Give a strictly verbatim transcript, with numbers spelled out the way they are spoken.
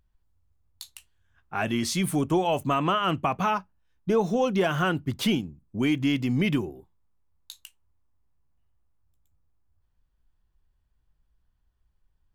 I dey see photo of mama and papa dey hold their hand pikin wey dey the middle.